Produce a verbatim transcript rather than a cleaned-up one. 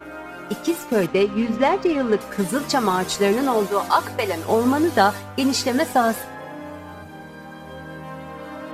İkizköy'de yüzlerce yıllık kızılçam ağaçlarının olduğu Akbelen Ormanı da genişleme sahası